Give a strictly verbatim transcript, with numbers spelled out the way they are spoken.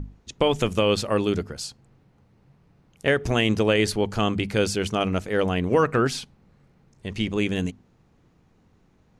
Both of those are ludicrous. Airplane delays will come because there's not enough airline workers and people even in the